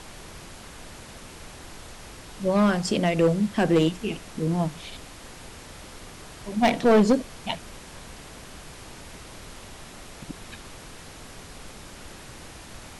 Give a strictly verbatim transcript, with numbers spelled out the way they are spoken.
Đúng rồi, chị nói đúng, hợp lý chị ạ. Đúng rồi. Đúng vậy thôi giúp nhận.